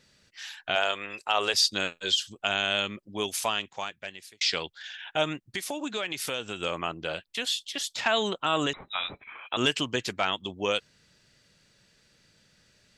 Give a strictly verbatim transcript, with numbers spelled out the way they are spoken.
um, our listeners um, will find quite beneficial. Um, before we go any further, though, Amanda, just just tell our listeners a little bit about the work